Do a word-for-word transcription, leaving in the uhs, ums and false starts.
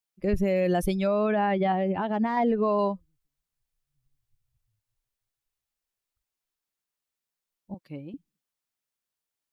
que se, la señora, ya hagan algo. Ok.